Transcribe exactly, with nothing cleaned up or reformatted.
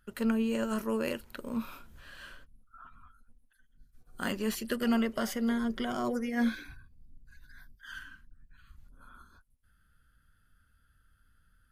¿Por qué no llega Roberto? Ay, Diosito, que no le pase nada a Claudia.